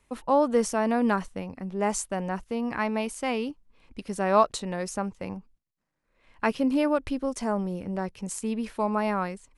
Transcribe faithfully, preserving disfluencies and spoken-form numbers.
Of all this I know nothing, and less than nothing I may say, because I ought to know something. I can hear what people tell me, and I can see before my eyes,